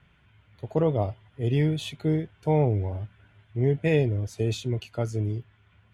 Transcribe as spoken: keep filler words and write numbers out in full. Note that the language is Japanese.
ところが、エリウシクトーンは、ムーペーの制止も聞かずに、